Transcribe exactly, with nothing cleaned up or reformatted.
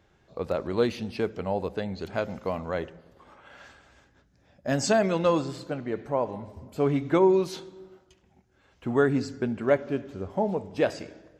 of that relationship and all the things that hadn't gone right. And Samuel knows this is going to be a problem, so he goes to where he's been directed, to the home of Jesse.